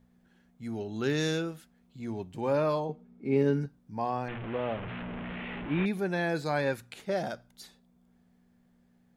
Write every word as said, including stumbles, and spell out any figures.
You will live, you will dwell in my love, even as I have kept